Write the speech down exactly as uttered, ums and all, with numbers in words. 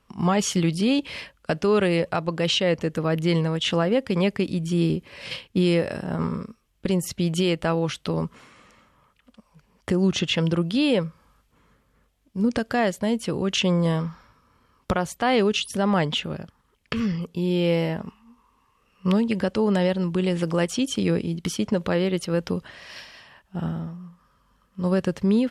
массе людей, которые обогащают этого отдельного человека некой идеей. И, в принципе, идея того, что ты лучше, чем другие, ну, такая, знаете, очень простая и очень заманчивая. И многие готовы, наверное, были заглотить ее и действительно поверить в эту, ну, в этот миф,